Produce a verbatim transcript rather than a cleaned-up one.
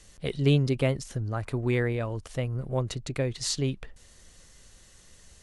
It leaned against them like a weary old thing that wanted to go to sleep.